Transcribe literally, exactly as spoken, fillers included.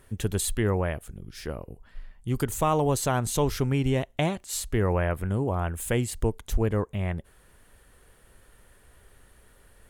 to the Spiro Avenue Show. You could follow us on social media at Spiro Avenue on Facebook, Twitter, and